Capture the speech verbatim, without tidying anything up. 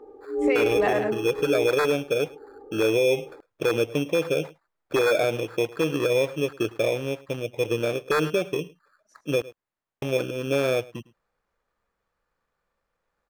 Sí, pero claro. Ellos se la guardan atrás, luego prometen cosas que a nosotros, digamos, los que estábamos como coordinando todo el caso, nos como en una